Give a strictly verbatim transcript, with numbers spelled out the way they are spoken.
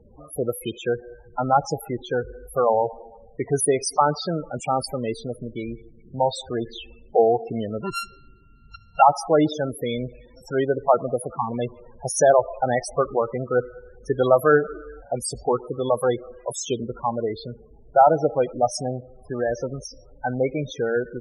for the future, and that's a future for all, because the expansion and transformation of Magee must reach all communities. That's why Sinn Féin, through the Department of Economy, has set up an expert working group to deliver and support the delivery of student accommodation. That is about listening to residents and making sure that